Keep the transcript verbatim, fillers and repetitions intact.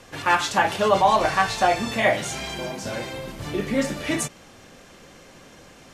Hashtag kill them all or hashtag who cares? Oh, I'm sorry. It appears the Pittsburgh